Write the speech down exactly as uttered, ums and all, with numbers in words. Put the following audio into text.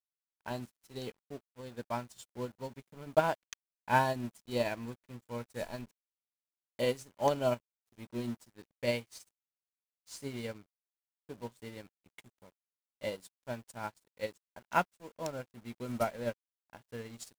and today hopefully the banter squad will be coming back, and yeah, I'm looking forward to it, and it's an honour to be going to the best stadium, football stadium in Cooper. It's fantastic. It's an absolute honour to be going back there after I used to